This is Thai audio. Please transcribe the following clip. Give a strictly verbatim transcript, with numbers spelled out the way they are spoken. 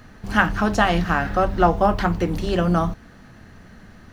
ค่ะเข้าใจค่ะก็เราก็ทำเต็มที่แล้วเนาะ